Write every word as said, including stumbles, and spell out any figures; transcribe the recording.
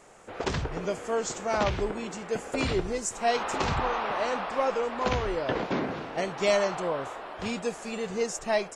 In the first round, Luigi defeated his tag team partner and brother Mario. And Ganondorf, he defeated his tag